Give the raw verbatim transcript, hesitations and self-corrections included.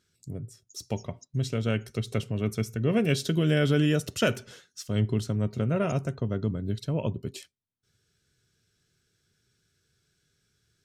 Więc spoko. Myślę, że ktoś też może coś z tego wynieść, szczególnie jeżeli jest przed swoim kursem na trenera, a takowego będzie chciał odbyć.